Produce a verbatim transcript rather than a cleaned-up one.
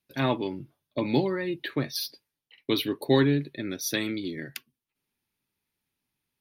The album "Amore Twist" was recorded in the same year.